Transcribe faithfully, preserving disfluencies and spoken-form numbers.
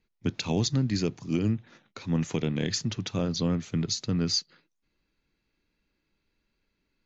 Mit tausenden dieser Brillen kann man vor der nächsten totalen Sonnenfinsternis